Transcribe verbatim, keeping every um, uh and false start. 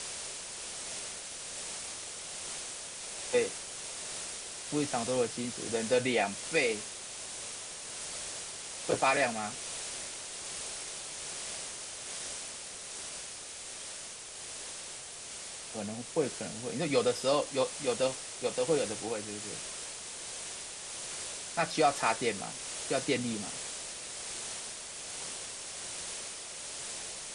对，非常多的金属，人的两倍会发亮吗？可能会，可能会。你说有的时候有有的有的会，有的不会，是不是？那需要插电吗？需要电力吗？